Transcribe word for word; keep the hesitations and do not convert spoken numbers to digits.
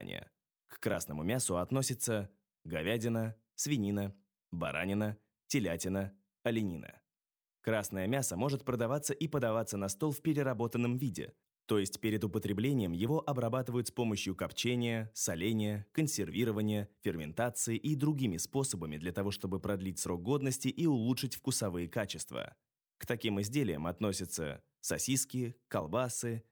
К красному мясу относятся говядина, свинина, баранина, телятина, оленина. Красное мясо может продаваться и подаваться на стол в переработанном виде, то есть перед употреблением его обрабатывают с помощью копчения, соления, консервирования, ферментации и другими способами для того, чтобы продлить срок годности и улучшить вкусовые качества. К таким изделиям относятся сосиски, колбасы,